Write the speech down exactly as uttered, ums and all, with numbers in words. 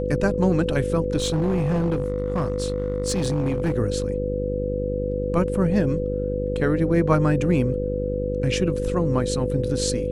At that moment, I felt the sinewy hand of Hans seizing me vigorously. But for him, carried away by my dream, I should have thrown myself into the sea.